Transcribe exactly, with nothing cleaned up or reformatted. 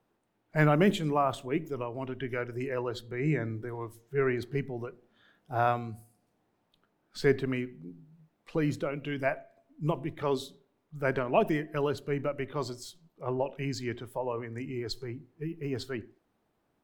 And I mentioned last week that I wanted to go to the L S B, and there were various people that um, said to me, please don't do that, not because they don't like the L S B, but because it's a lot easier to follow in the E S V. E S V.